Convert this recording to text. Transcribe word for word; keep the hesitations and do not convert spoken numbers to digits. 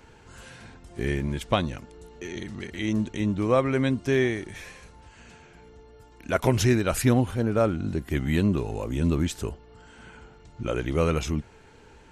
en España. Eh, in, indudablemente la consideración general de que viendo o habiendo visto la derivada de las últimas